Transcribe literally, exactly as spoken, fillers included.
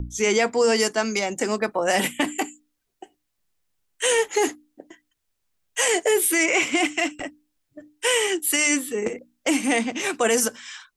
Si ella pudo, yo también tengo que poder. Sí, sí, sí. Por eso,